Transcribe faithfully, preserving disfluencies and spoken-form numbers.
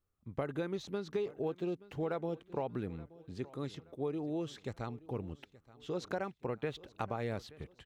بڈگٲمِس منٛز گٔے اوترٕ تھوڑا بہت پرابلِم زِ کٲنٛسہِ کورِ اوس کیٛاتھام کوٚرمُت سۄ ٲس کران پروٹیسٹ ابایاہس پٮ۪ٹھ